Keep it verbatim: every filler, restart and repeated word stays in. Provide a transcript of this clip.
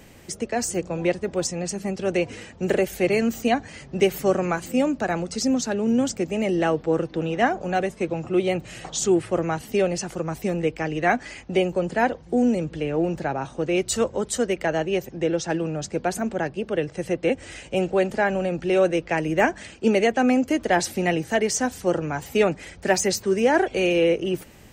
se convierte pues en ese centro de referencia, de formación para muchísimos alumnos que tienen la oportunidad, una vez que concluyen su formación, esa formación de calidad, de encontrar un empleo, un trabajo. De hecho, ocho de cada diez de los alumnos que pasan por aquí, por el C C T, encuentran un empleo de calidad inmediatamente tras finalizar esa formación, tras estudiar eh, y